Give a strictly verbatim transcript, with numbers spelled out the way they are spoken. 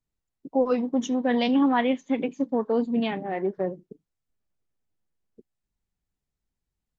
कोई भी कुछ भी कर लेंगे, हमारी एस्थेटिक से फोटोज भी नहीं आने वाली फिर।